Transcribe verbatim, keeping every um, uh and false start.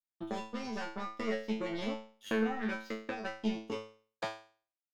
sont soumis à implanter à Cigogne selon leur secteur d'activité.